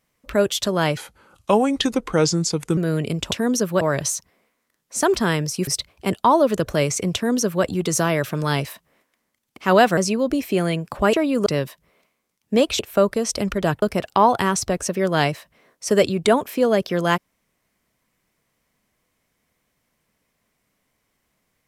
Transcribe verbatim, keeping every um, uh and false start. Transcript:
approach to life, owing to the presence of the moon in terms of what Taurus. Sometimes used and all over the place in terms of what you desire from life. However, as you will be feeling quite sure you live, make sure focused and productive. Look at all aspects of your life so that you don't feel like you're lacking.